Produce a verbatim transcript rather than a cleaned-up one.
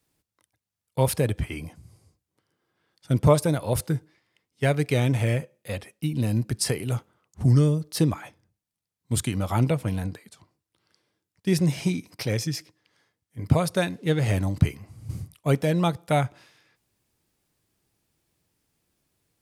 Ofte er det penge. Så en påstand er ofte, jeg vil gerne have, at en eller anden betaler hundrede til mig. Måske med renter fra en eller anden dato. Det er sådan helt klassisk en påstand, jeg vil have nogle penge. Og i Danmark, der